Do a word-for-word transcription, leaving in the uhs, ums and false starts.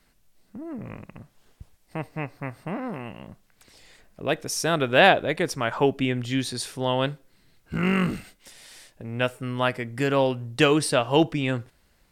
Hmm. I like the sound of that. That gets my hopium juices flowing. Hmm. And nothing like a good old dose of hopium.